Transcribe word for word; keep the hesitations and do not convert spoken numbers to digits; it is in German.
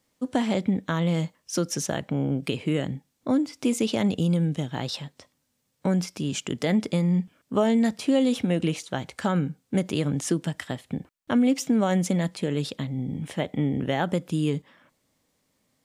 Superhelden alle sozusagen gehören und die sich an ihnen bereichert. Und die StudentInnen wollen natürlich möglichst weit kommen mit ihren Superkräften. Am liebsten wollen sie natürlich einen fetten Werbedeal.